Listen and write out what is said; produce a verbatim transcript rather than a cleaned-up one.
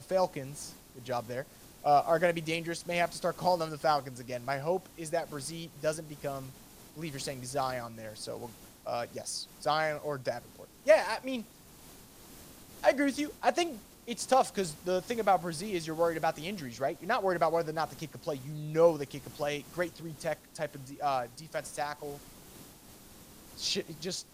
Falcons, good job there, uh, are going to be dangerous. May have to start calling them the Falcons again. My hope is that Brzee doesn't become, I believe you're saying Zion there. So, we'll, uh, yes, Zion or Davenport. Yeah, I mean, I agree with you. I think it's tough because the thing about Brzee is you're worried about the injuries, right? You're not worried about whether or not the kid could play. You know the kid could play. Great three-tech type of uh, defense tackle. Shit, just